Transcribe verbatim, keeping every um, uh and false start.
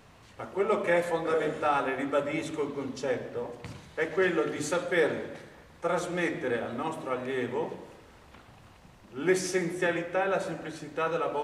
Ma quello che è fondamentale, ribadisco il concetto, è quello di saper trasmettere al nostro allievo l'essenzialità e la semplicità della